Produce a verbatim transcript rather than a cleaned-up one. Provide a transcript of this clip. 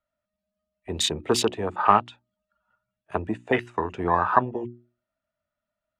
in simplicity of heart, and be faithful to your humble